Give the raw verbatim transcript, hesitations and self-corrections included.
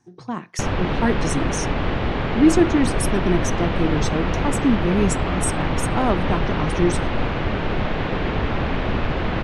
plaques, and heart disease. Researchers spent the next decade or so testing various aspects of Doctor Oster's